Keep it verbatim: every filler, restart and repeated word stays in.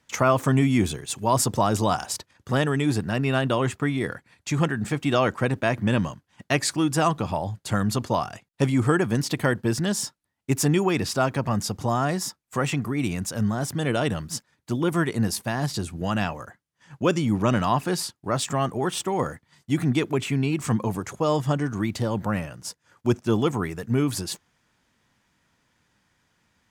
Trial for new users while supplies last. Plan renews at ninety-nine dollars per year. two hundred fifty dollars credit back minimum. Excludes alcohol. Terms apply. Have you heard of Instacart Business? It's a new way to stock up on supplies, fresh ingredients, and last-minute items delivered in as fast as one hour. Whether you run an office, restaurant, or store, you can get what you need from over twelve hundred retail brands with delivery that moves as